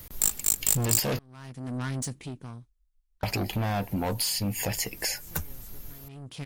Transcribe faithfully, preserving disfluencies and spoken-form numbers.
And it's alive in the minds of people. Battled mad mod synthetics.